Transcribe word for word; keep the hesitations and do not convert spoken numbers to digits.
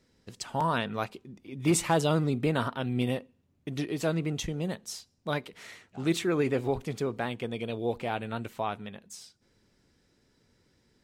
of time. Like, this has only been a, a minute. It's only been two minutes. Like, literally, they've walked into a bank and they're going to walk out in under five minutes.